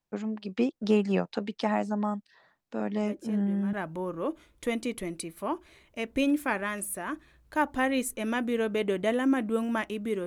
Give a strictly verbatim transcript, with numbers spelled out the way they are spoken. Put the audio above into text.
gibi geliyor. Tabii ki her zaman böyle mm, mar aboro twenty twenty-four e piny Faransa ka Paris ema biro bedo dala maduong' ma ibiro